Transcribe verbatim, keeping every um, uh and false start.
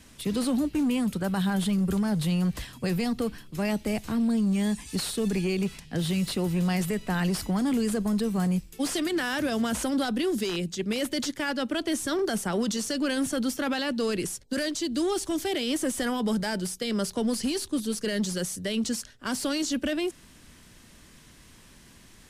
Tidos o rompimento da barragem em Brumadinho. O evento vai até amanhã e sobre ele a gente ouve mais detalhes com Ana Luísa Bongiovanni. O seminário é uma ação do Abril Verde, mês dedicado à proteção da saúde e segurança dos trabalhadores. Durante duas conferências serão abordados temas como os riscos dos grandes acidentes, ações de prevenção